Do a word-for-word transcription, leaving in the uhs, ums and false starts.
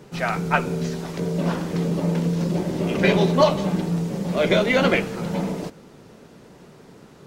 Out. He fables not. I hear the enemy.